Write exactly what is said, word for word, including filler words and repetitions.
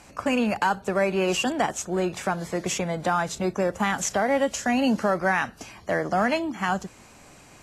Cleaning up the radiation that's leaked from the Fukushima Daiichi nuclear plant started a training program. They're learning how to